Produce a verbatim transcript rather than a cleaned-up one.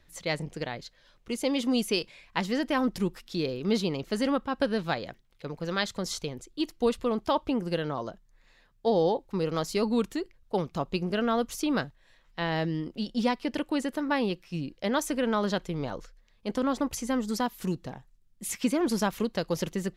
de cereais integrais. Por isso é mesmo isso. É, às vezes até há um truque que é, imaginem, fazer uma papa de aveia, que é uma coisa mais consistente, e depois pôr um topping de granola. Ou comer o nosso iogurte com um topping de granola por cima. Um, e, e há aqui outra coisa também, é que a nossa granola já tem mel. Então nós não precisamos de usar fruta. Se quisermos usar fruta, com certeza